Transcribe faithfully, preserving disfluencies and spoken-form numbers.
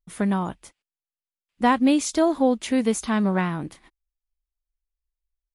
for naught. That may still hold true this time around.